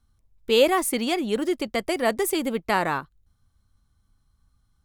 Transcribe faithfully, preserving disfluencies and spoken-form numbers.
பேராசிரியர் இறுதி திட்டத்தை ரத்து செய்து விட்டாரா?